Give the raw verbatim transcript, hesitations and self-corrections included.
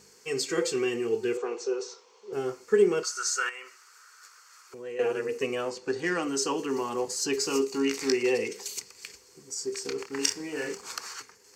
Instruction manual differences, uh, pretty much the same. Lay out everything else, but here on this older model, six oh three three eight, six oh three three eight,